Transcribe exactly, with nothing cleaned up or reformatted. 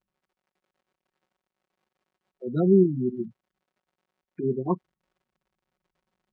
فده بيضغط